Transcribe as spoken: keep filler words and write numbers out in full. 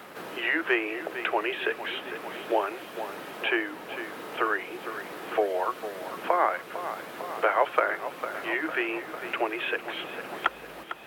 U V twenty-six, one, two, three, four, five. Baofeng, U V twenty-six.